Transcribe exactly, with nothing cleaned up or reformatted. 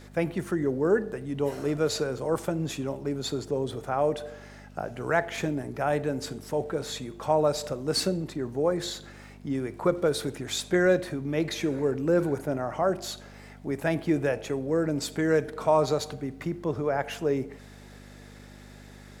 Thank you for your word, that you don't leave us as orphans, you don't leave us as those without uh, direction and guidance and focus. You call us to listen to your voice. You equip us with your Spirit who makes your word live within our hearts. We thank you that your word and Spirit cause us to be people who actually